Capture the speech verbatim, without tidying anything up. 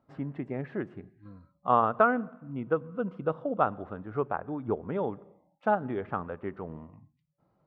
心这件事情。嗯啊，当然你的问题的后半部分就是说百度有没有战略上的这种